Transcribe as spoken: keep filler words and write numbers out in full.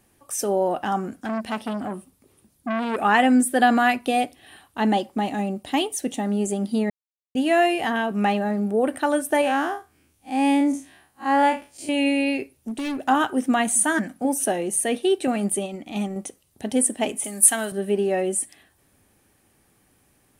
or um, unpacking of new items that I might get. I make my own paints, which I'm using here in the video, uh, my own watercolors they are, and I like to do art with my son also, so he joins in and participates in some of the videos.